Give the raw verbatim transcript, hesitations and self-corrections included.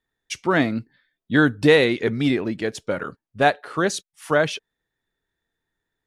spring, your day immediately gets better. That crisp, fresh